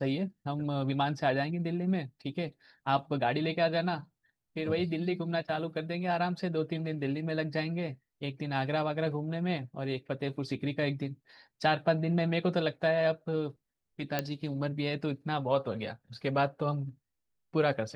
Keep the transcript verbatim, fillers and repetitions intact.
सही है, हम अ, विमान से आ जाएंगे दिल्ली में, ठीक है। आप गाड़ी लेके आ जाना, फिर वही दिल्ली घूमना चालू कर देंगे आराम से। दो तीन दिन दिल्ली में लग जाएंगे, एक दिन आगरा वागरा घूमने में, और एक फतेहपुर सीकरी का एक दिन। चार पांच दिन में मेरे को तो लगता है अब पिताजी की उम्र भी है तो इतना बहुत हो गया, उसके बाद तो हम पूरा कर